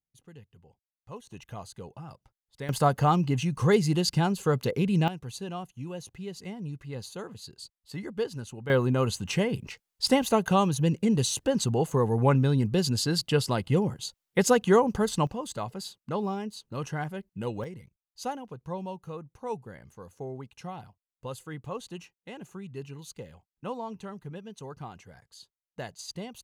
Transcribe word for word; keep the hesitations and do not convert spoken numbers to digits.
It's predictable. Postage costs go up. Stamps dot com gives you crazy discounts for up to eighty-nine percent off U S P S and U P S services, so your business will barely notice the change. Stamps dot com has been indispensable for over one million businesses just like yours. It's like your own personal post office. No lines, no traffic, no waiting. Sign up with promo code PROGRAM for a four-week trial, plus free postage and a free digital scale. No long-term commitments or contracts. That's Stamps.